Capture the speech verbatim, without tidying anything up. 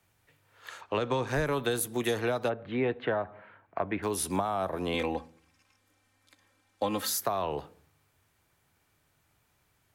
Lebo Herodes bude hľadať dieťa, aby ho zmárnil. On vstal